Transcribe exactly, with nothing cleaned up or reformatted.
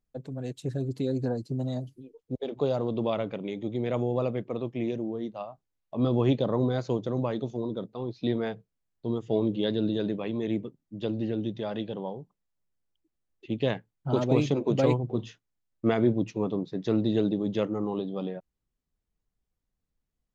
तुम्हारी अच्छी खासी तैयारी कराई थी मैंने यार। मेरे को यार वो दोबारा करनी है, क्योंकि मेरा वो वाला पेपर तो क्लियर हुआ ही था। अब मैं वही कर रहा हूँ। मैं सोच रहा हूँ भाई को फोन करता हूँ, इसलिए मैं तुम्हें फोन किया। जल्दी जल्दी भाई मेरी ब- जल्दी जल्दी तैयारी करवाओ, ठीक है। हाँ कुछ भाई। क्वेश्चन भाई पूछो, कुछ मैं भी पूछूंगा तुमसे। जल्दी जल्दी, वही जनरल नॉलेज वाले यार।